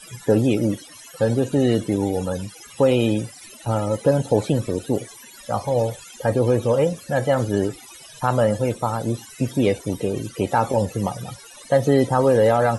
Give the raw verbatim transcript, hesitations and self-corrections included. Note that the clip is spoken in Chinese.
的业务，可能就是比如我们会呃跟投信合作，然后他就会说，哎，那这样子他们会发 E T F 给给大众去买嘛，但是他为了要让